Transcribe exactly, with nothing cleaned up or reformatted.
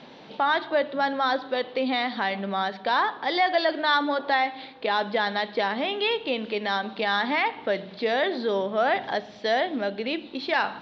पांच वर्तमान पढ़ते हैं। हर अनुनासिक का अलग अलग नाम होता है। क्या आप जानना चाहेंगे कि इनके नाम क्या हैं? फज्र, जोहर, असर, मगरिब, इशा।